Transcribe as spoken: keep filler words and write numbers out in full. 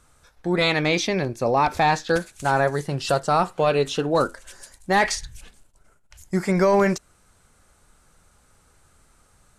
boot animation, and it's a lot faster. Not everything shuts off, but it should work. Next, you can go into